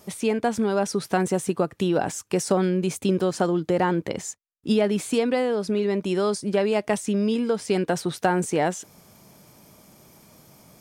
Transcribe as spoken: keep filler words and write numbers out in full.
cientos nuevas sustancias psicoactivas, que son distintos adulterantes. Y a diciembre de dos mil veintidós ya había casi mil doscientas sustancias.